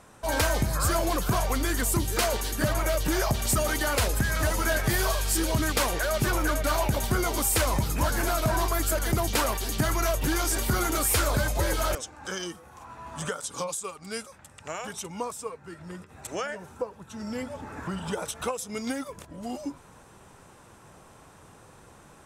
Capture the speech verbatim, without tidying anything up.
She don't wanna fuck with niggas who throw. Gave her that pill, so they got on. Gave her that ill, she want it wrong. Killing them dog, I'm feeling myself. Working out on them, ain't taking no breath. Gave her that pill, she feeling herself. They be like, hey, you got your hustle up, nigga. Huh? Get your muscle up, big nigga. What? We don't fuck with you, nigga. We got your customer, nigga. Woo.